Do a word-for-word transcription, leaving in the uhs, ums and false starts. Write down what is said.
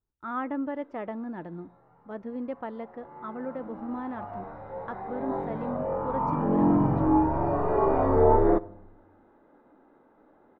ആഡംബര ചടങ്ങ് നടന്നു. വധുവിന്റെ പല്ലക്ക് അവളുടെ ബഹുമാനാർത്ഥം അക്ബറും സലീമും കുറച്ചു ദൂരം വഹിച്ചു.